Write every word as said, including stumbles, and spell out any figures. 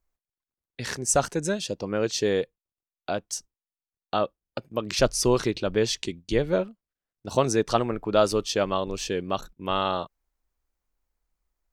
איך ניסחת את זה? שאת אומרת שאת את מרגישה צורך להתלבש כגבר? נכון? זה התחלנו מהנקודה הזאת שאמרנו שמה... מה...